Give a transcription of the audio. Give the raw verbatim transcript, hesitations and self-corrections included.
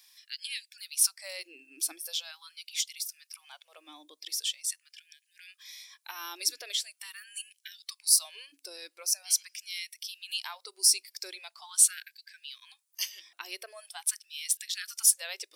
nie je úplne vysoké, sa mi zdá, že len nejakých štyristo metrov nad morom alebo tristošesťdesiat metrov nad morom. A my sme tam išli terénnym autobusom, to je prosím vás pekne taký mini autobusík, ktorý má kolesa ako kamión. A je tam len dvadsať miest, takže na toto si dávajte